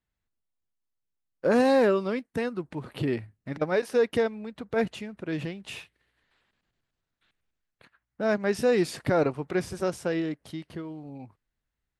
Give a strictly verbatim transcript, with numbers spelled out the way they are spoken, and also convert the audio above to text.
É, eu não entendo por quê. Ainda mais é que é muito pertinho pra gente. Ah, mas é isso, cara. Eu vou precisar sair aqui que eu